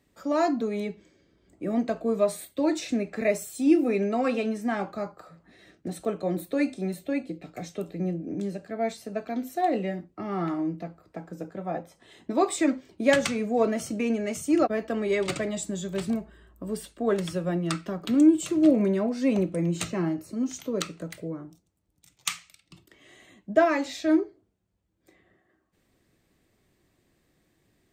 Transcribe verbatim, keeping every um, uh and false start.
кладу, и, и он такой восточный, красивый, но я не знаю, как, насколько он стойкий, не стойкий. Так, а что, ты не, не закрываешься до конца или... А, он так, так и закрывается. Ну, в общем, я же его на себе не носила, поэтому я его, конечно же, возьму в использование. Так, ну ничего, у меня уже не помещается. Ну, что это такое? Дальше.